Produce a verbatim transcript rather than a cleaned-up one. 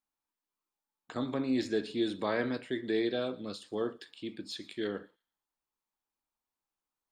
Companies that use biometric data must work to keep it secure.